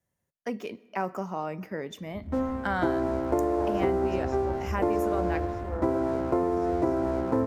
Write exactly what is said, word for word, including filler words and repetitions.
Like, an alcohol encouragement, um, and we had these little nug